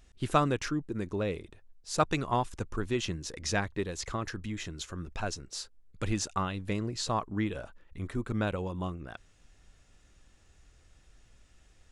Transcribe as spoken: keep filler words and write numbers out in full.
He found the troop in the glade, supping off the provisions exacted as contributions from the peasants, but his eye vainly sought Rita and Cucumetto among them.